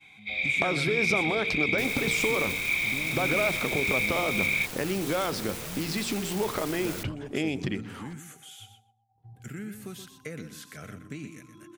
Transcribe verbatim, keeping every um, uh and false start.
Às vezes a máquina da impressora, da gráfica contratada, ela engasga e existe um deslocamento entre... Rufus. Rufus älskar ben.